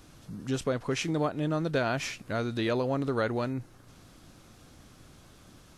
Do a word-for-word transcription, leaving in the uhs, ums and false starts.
just by pushing the button in on the dash, either the yellow one or the red one.